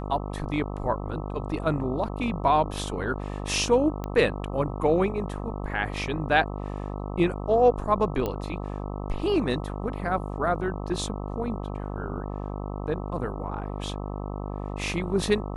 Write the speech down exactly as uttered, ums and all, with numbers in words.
up to the apartment of the unlucky Bob Sawyer, so bent on going into a passion that, in all probability, payment would have rather disappointed her than otherwise. She was in